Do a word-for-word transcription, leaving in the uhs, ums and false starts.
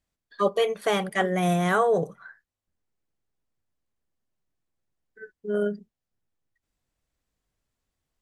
เขาเป็นแฟนกันแล้วเออ